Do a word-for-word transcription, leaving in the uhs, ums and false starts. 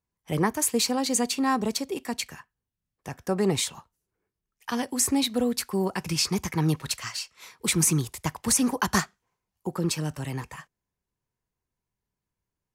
Renata slyšela, že začíná brečet i kačka. Tak to by nešlo. Ale usneš, broučku, a když ne, tak na mě počkáš. Už musím jít, tak pusinku a pa. Ukončila to Renata.